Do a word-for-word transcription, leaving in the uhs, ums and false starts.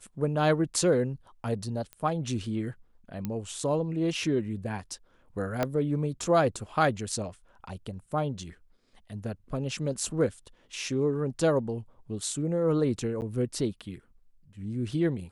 when I return, I do not find you here, I most solemnly assure you that, wherever you may try to hide yourself, I can find you, and that punishment swift, sure, and terrible will sooner or later overtake you. Do you hear me?